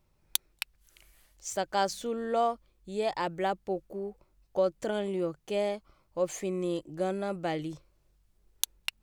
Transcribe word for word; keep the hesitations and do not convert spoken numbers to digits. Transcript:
Sakasul lo ye abla poku kotran liokɛ hɔfini gana bali.